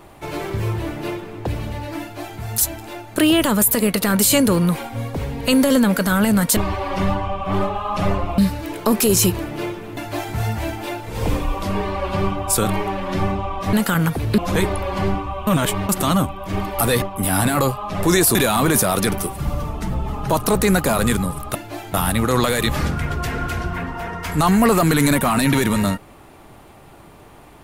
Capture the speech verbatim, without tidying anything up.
പ്രിയയുടെ അവസ്ഥ കേട്ടിട്ട് അതിശയം തോന്നുന്നു. എന്തായാലും നമുക്ക് നാളെ ഒന്ന് അച്ഛൻ. ഓക്കെ ചേച്ചി. എന്നെ കാണണം. അതെ ഞാനാടോ പുതിയ രാവിലെ ചാർജ് എടുത്തു. പത്രത്തിൽ നിന്നൊക്കെ അറിഞ്ഞിരുന്നു താനിവിടെ ഉള്ള കാര്യം. നമ്മൾ തമ്മിൽ ഇങ്ങനെ കാണേണ്ടി വരുമെന്ന്